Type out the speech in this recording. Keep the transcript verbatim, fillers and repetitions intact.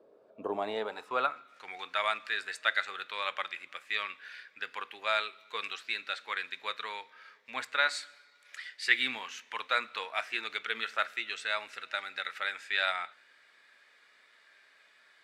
Rumanía y Venezuela. Como contaba antes, destaca sobre todo la participación de Portugal con doscientas cuarenta y cuatro muestras. Seguimos, por tanto, haciendo que Premios Zarcillo sea un certamen de referencia